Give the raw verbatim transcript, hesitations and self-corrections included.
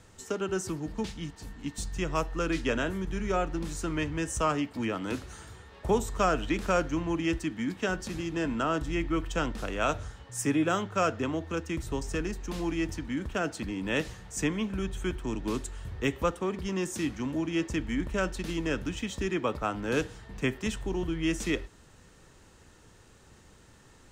Uluslararası Hukuk İçtihatları Genel Müdür Yardımcısı Mehmet Sahik Uyanık, Kosta Rika Cumhuriyeti Büyükelçiliğine Naciye Gökçen Kaya, Sri Lanka Demokratik Sosyalist Cumhuriyeti Büyükelçiliğine Semih Lütfü Turgut, Ekvator Ginesi Cumhuriyeti Büyükelçiliğine Dışişleri Bakanlığı Teftiş Kurulu üyesi